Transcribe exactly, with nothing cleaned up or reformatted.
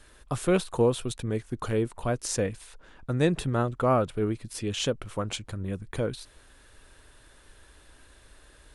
Our first course was to make the cave quite safe, and then to mount guards where we could see a ship if one should come near the coast.